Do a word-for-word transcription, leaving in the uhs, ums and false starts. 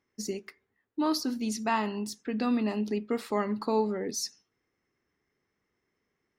music, most of these bands predominantly perform covers.